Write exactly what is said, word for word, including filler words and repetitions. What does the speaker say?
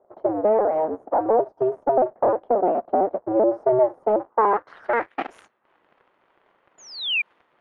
to therein the most easily calculated using a simple surface.